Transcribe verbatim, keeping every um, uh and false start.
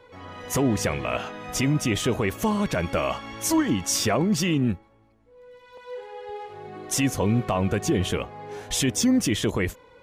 奏响了经济社会发展的最强音。基层党的建设是经济社会